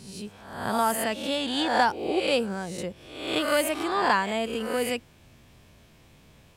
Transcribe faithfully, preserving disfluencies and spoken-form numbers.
Uberlândia, a nossa querida Uberlândia. Tem coisa que não dá, né? Tem coisa que